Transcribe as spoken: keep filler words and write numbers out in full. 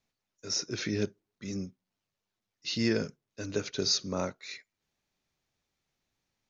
as if he had been here and left his mark.